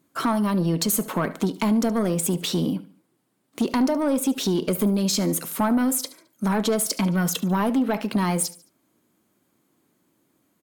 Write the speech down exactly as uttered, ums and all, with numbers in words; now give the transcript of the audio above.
calling on you to support the N double A C P. The N double A C P is the nation's foremost, largest, and most widely recognized